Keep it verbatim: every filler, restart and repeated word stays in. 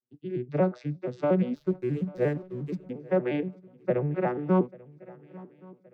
I pròxims episodis s'utilitzen indistintament per a un gran nombre.